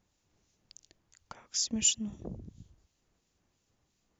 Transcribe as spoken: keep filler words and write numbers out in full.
как смешно